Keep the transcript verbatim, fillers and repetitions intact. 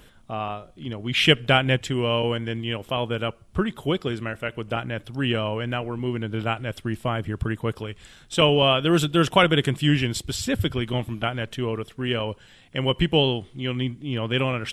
Uh, you know, we shipped dot net two point oh and then, you know, followed that up pretty quickly, as a matter of fact, with dot net three point oh, and now we're moving into dot net three point five here pretty quickly. So uh, there was a, there was quite a bit of confusion specifically going from dot net two point oh to three point oh, and what people, you know, need, you know, they don't understand